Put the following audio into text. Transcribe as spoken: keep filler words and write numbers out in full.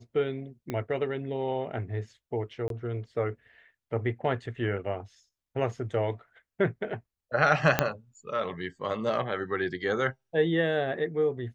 husband, my brother-in-law, and his four children. So there'll be quite a few of us, plus a dog. Uh, That'll be fun though, everybody together. yeah, it will be